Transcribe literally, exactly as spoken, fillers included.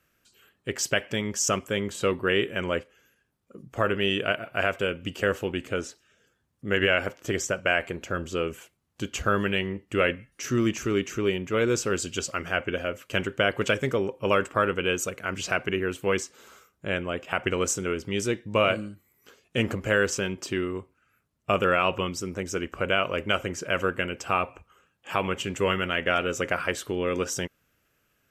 expecting something so great. And like, part of me, I, I have to be careful because maybe I have to take a step back in terms of determining, do I truly, truly, truly enjoy this? Or is it just, I'm happy to have Kendrick back, which I think a, a large part of it is like, I'm just happy to hear his voice and like happy to listen to his music. But mm. in comparison to other albums and things that he put out, like nothing's ever going to top how much enjoyment I got as like a high schooler listening